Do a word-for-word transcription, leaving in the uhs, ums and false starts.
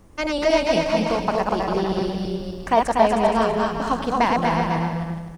แค่นี้ก็ยังเห็นทำตัวปกติดีใครจะไปรู้ล่ะว่าเขาคิดแบบนั้น